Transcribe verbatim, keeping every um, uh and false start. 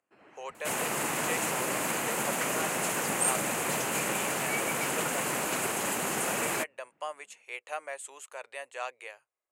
Hotel ਡੰਪਾਂ ਵਿੱਚ ਹੇਠਾਂ ਮਹਿਸੂਸ ਕਰਦਿਆਂ ਜਾਗ ਗਿਆ।